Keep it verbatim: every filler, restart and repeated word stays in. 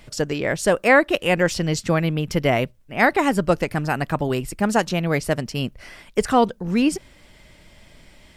of the year. So Erica Anderson is joining me today. Erica has a book that comes out in a couple weeks. It comes out January seventeenth. It's called Reason